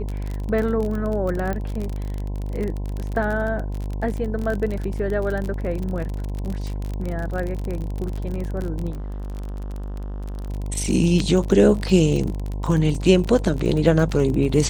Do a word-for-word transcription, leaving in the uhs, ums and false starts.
verlo uno volar, que eh, está haciendo más beneficio allá volando que ahí muerto. Uy, me da rabia que inculquen eso a los niños. Sí, yo creo que con el tiempo también irán a prohibir ese